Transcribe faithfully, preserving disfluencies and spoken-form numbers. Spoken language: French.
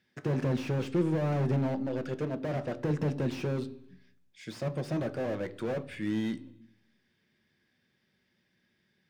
telle telle chose, je peux voir aider mon, mon retraité, mon père à faire telle telle telle chose. Je suis cent pour cent d'accord avec toi, puis